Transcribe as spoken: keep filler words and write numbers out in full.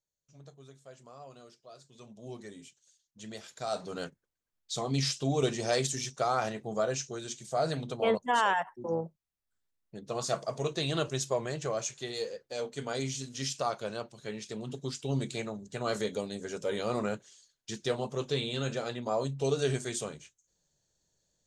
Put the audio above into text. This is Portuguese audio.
muita coisa que faz mal, né? Os clássicos hambúrgueres de mercado, né? São uma mistura de restos de carne com várias coisas que fazem muito mal na nossa saúde. Exato. Então, assim, a, a proteína, principalmente, eu acho que é, é o que mais destaca, né? Porque a gente tem muito costume, quem não, quem não é vegano nem vegetariano, né? De ter uma proteína de animal em todas as refeições.